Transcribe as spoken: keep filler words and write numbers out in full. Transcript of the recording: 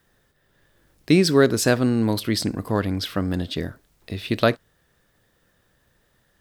These were the seven most recent recordings from Minute Year. If you'd like